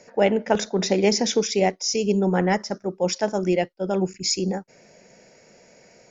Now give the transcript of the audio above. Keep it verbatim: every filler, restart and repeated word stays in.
És freqüent que els consellers associats siguin nomenats a proposta del director de l'Oficina.